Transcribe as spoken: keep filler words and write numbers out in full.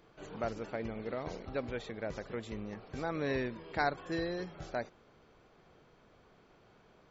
Bardzo fajną grą i dobrze się gra tak rodzinnie. Mamy karty, tak.